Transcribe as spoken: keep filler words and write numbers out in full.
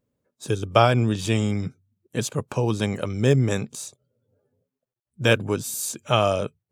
So the Biden regime is proposing amendments that would uh,